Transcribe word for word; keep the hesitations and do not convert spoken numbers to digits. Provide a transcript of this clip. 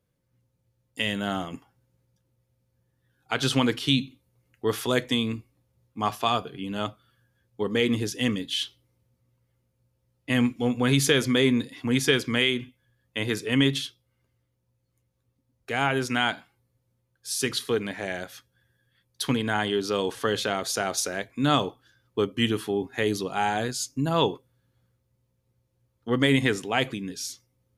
And um, I just want to keep reflecting my Father, you know, we're made in his image. And when, when he says made, in, when he says made in his image, God is not six foot and a half, twenty-nine years old, fresh out of South Sac. No. With beautiful hazel eyes. No. We're made in his likeness.